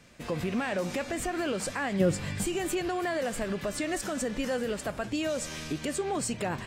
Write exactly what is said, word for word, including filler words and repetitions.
Confirmaron que a pesar de los años, siguen siendo una de las agrupaciones consentidas de los tapatíos y que su música